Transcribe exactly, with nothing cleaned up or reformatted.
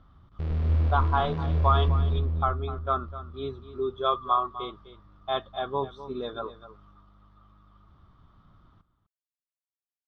The highest point in Farmington is Blue Job Mountain at above sea level.